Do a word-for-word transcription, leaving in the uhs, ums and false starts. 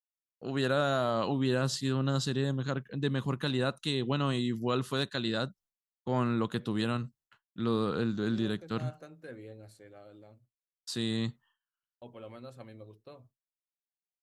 hubiera, hubiera sido una serie de mejor, de mejor calidad que, bueno, igual fue de calidad con lo que tuvieron lo, el, el Yo creo que está director. bastante bien así, la verdad. Sí, O por lo menos a mí me gustó.